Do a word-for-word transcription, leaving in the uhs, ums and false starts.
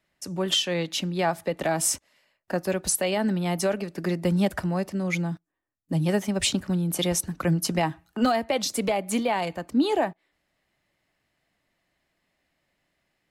больше, чем я в пять раз, который постоянно меня одергивает и говорит: да нет, кому это нужно? Да нет, это вообще никому не интересно, кроме тебя. Но опять же тебя отделяет от мира.